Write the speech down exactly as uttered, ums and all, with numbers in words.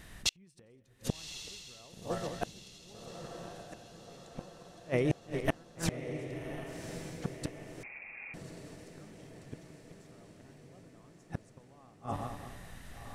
Tuesday, Israel. A. Uh-huh.